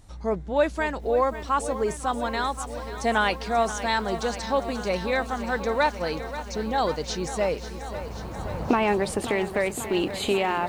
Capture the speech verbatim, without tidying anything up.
her boyfriend or possibly someone else. Tonight, Carol's family just hoping to hear from her directly to know that she's safe. My younger sister is very sweet. She uh,